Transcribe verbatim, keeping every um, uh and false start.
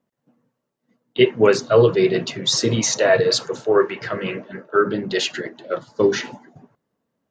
It was elevated to city status before becoming an urban district of Foshan.